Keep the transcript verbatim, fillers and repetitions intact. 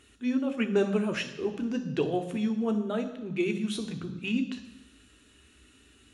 Do you not remember how she opened the door for you one night and gave you something to eat?